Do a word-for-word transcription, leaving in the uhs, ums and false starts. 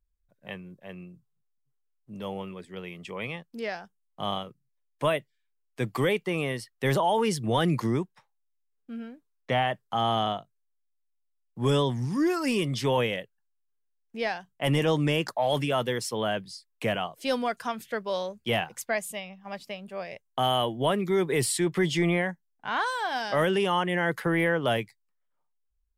and and no one was really enjoying it. Yeah. Uh, but the great thing is there's always one group mm-hmm. that uh will really enjoy it. Yeah. And it'll make all the other celebs get up. Feel more comfortable yeah. expressing how much they enjoy it. Uh, one group is Super Junior. Ah. Early on in our career, like